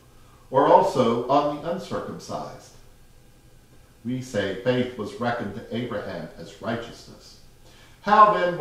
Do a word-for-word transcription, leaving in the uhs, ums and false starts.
or also on the uncircumcised. We say faith was reckoned to Abraham as righteousness. How then